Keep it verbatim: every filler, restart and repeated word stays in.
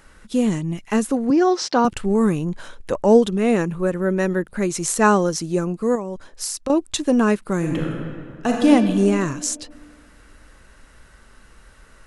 Again, as the wheel stopped whirring, the old man who had remembered Crazy Sal as a young girl spoke to the knife grinder. Again he asked,